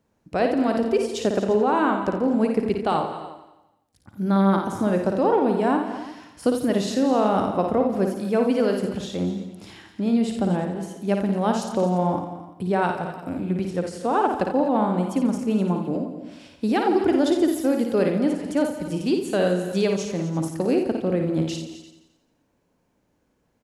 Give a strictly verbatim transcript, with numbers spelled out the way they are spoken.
Поэтому эта тысяча, это, была, это был мой капитал, на основе которого я, собственно, решила попробовать. И я увидела эти украшения. Мне не очень понравились. Я поняла, что я, как любитель аксессуаров, такого найти в Москве не могу. И я могу предложить это своей аудитории. Мне захотелось поделиться с девушками Москвы, которые меня читают.